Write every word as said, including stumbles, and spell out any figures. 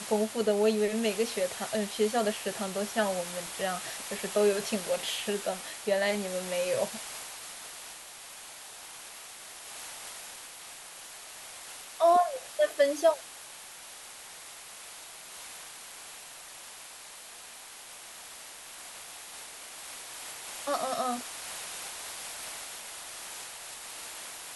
丰富的，我以为每个学堂，嗯，学校的食堂都像我们这样，就是都有挺多吃的。原来你们没有。哦，你们在分校。嗯嗯嗯。